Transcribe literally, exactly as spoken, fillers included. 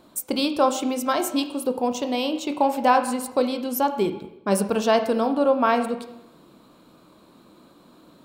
restrito aos times mais ricos do continente e convidados escolhidos a dedo. Mas o projeto não durou mais do que